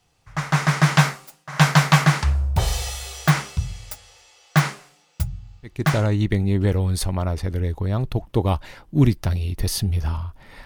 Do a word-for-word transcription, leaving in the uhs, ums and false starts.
백기 따라 이백리 외로운 섬 하나 새들의 고향 독도가 우리 땅이 됐습니다.